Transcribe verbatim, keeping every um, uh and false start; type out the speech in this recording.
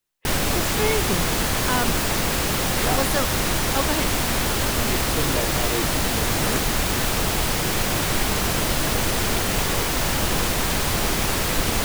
It's crazy. Um, well, so, oh, go ahead.